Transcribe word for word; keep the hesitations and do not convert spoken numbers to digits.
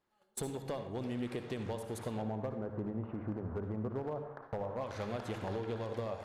Сондықтан он мемлекеттен бас қосқан мамандар мәселені шешудің бірден бір жолы салаға жаңа технологияларды